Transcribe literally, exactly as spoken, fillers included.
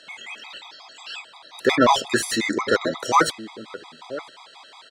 Dennoch ist sie unter den Kreuzflügen unter den Kreuz